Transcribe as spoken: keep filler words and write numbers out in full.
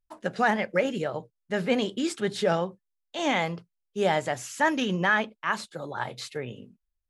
the Planet Radio, The Vinnie Eastwood Show, and he has a Sunday night Astro live stream.